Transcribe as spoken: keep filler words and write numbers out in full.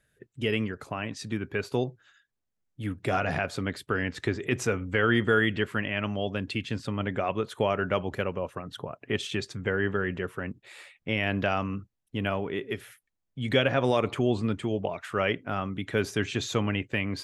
getting your clients to do the pistol, you got to have some experience, because it's a very, very different animal than teaching someone a goblet squat or double kettlebell front squat. It's just very, very different. And, um, you know, if you got to have a lot of tools in the toolbox, right? Um, because there's just so many things